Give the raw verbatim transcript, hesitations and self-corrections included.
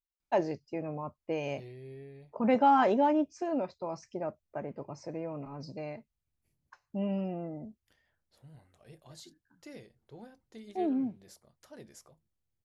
味っていうのもあって、へえ。これが意外にツーの人は好きだったりとかするような味で。うん。うんそうなんだ。え、味ってどうやって入れるうん。んですか？タレですか？